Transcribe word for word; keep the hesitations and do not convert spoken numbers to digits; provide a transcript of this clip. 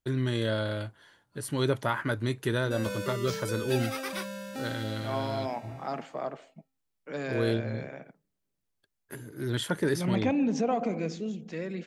فيلم آه، اسمه ايه ده بتاع احمد مكي ده لما كان طالع بدور حزلقوم. آه، اه، عارف عارف. آه، ومش فاكر اسمه لما ايه. كان زرعه كجاسوس بتالي